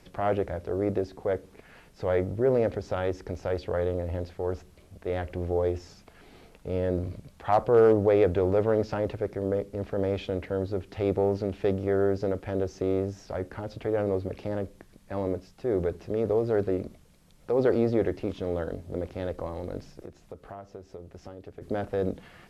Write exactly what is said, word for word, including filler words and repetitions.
project, I have to read this quick. So I really emphasize concise writing and henceforth the active voice. And proper way of delivering scientific information in terms of tables and figures and appendices. I concentrate on those mechanic elements too, but to me those are the those are easier to teach and learn, the mechanical elements. It's the process of the scientific method